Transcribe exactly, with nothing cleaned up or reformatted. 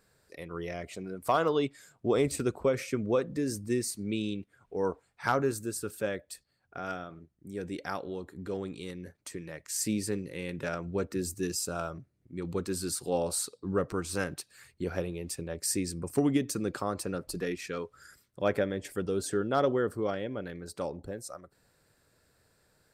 and reaction. And then finally, we'll answer the question, what does this mean, or how does this affect um, you know, the outlook going into next season, and um, what does this um, you know, what does this loss represent, you know, heading into next season? Before we get to the content of today's show, like I mentioned, for those who are not aware of who I am, my name is Dalton Pence. I'm a